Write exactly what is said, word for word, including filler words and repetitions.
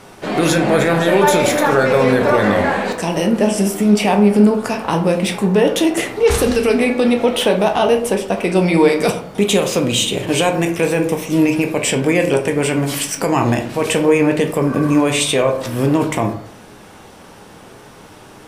W dużym poziomie uczuć, które do mnie płyną. Kalendarz ze zdjęciami wnuka albo jakiś kubeczek. Nie chcę drogiego, bo nie potrzeba, ale coś takiego miłego. Picie osobiście. Żadnych prezentów innych nie potrzebuję, dlatego że my wszystko mamy. Potrzebujemy tylko miłości od wnucząt.